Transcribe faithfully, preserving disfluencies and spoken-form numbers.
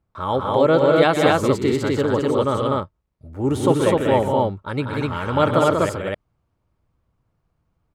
हांव परत त्या सबवे स्टेशनाचेर वचचोंना. बुरसो प्लॅटफॉर्म आनी घाण मारता सगळ्याक.